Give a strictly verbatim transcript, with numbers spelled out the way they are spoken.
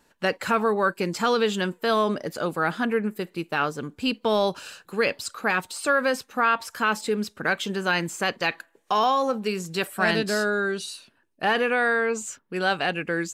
that cover work in television and film. It's over one hundred fifty thousand people. Grips, craft service, props, costumes, production design, set deck, all of these different... Editors. Editors. We love editors.